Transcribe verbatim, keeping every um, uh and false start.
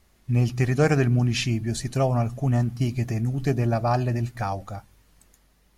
Nel territorio del municipio si trovano alcune antiche tenute della valle del Cauca.